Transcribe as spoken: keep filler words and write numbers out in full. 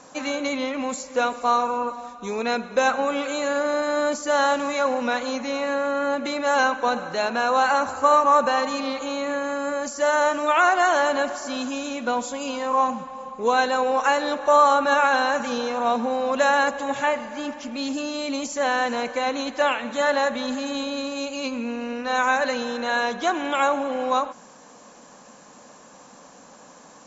يومئذ المستقر ينبأ الإنسان يومئذ بما قدم وأخر بل الإنسان على نفسه بصيرة ولو ألقى معاذيره لا تحرك به لسانك لتعجل به إن علينا جمعه